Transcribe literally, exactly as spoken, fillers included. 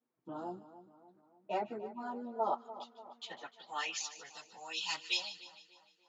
Everyone looked to the place where the boy had been.